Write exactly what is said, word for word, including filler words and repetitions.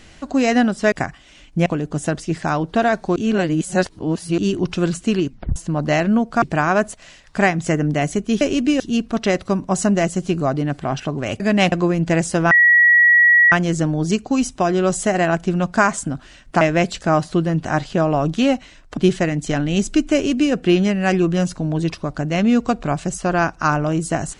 Kako je jedan od svega nekoliko srpskih autora koji ili i učvrstili postmodernu kao pravac krajem sedamdesetih i bio i početkom osamdesetih godina prošlog veka. Njegovo interesovanje za muziku ispoljilo se relativno kasno, tako je već kao student arheologije po diferencijalne ispite i bio primljen na Ljubljansku muzičku akademiju kod profesora Alojza